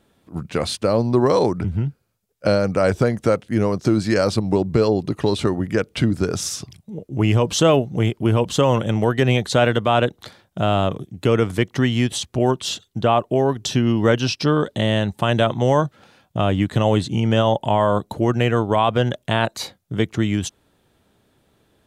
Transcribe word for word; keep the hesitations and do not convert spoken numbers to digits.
just down the road. Mm-hmm. And I think that, you know, enthusiasm will build the closer we get to this. We hope so. We we hope so, and we're getting excited about it. Uh, go to victory youth sports dot org to register and find out more. Uh, you can always email our coordinator, Robin, at victory youth.